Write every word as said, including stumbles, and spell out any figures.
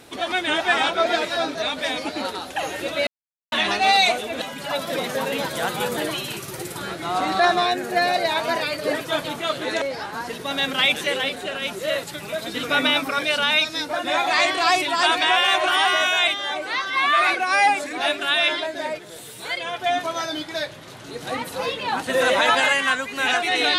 Shilpa ma'am से यहाँ पर राइट से शिल्पा मैम राइट से राइट से राइट से Shilpa ma'am from your right right right Shilpa ma'am right right ma'am right Shilpa madam इकडे भाई कर रहे हैं ना रुकना